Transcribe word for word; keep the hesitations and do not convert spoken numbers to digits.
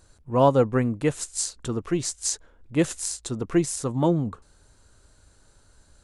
Rather bring gifts to the priests, gifts to the priests of Mung.